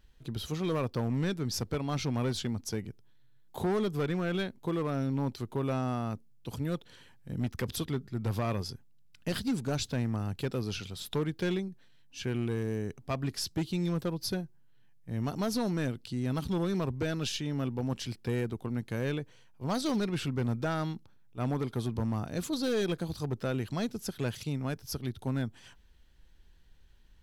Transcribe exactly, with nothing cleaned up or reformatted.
כי בסופו של דבר אתה עומד ומספר משהו, מראה איזושהי מצגת. כל הדברים האלה, כל הרעיונות וכל התוכניות מתקבצות לדבר הזה. איך נפגשת עם הקטע הזה של הסטורי טלינג, של פאבליק ספיקינג אם אתה רוצה? מה, מה זה אומר? כי אנחנו רואים הרבה אנשים על במות של טד או כל מיני כאלה, אבל מה זה אומר בשביל בן אדם לעמוד על כזאת במה? איפה זה לקח אותך בתהליך? מה היית צריך להכין? מה היית צריך להתכונן?